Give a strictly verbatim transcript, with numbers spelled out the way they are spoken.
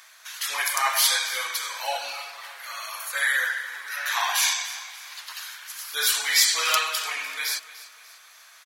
twenty-five percent go to Alton, uh, Fair, and Kosh. This will be split up between this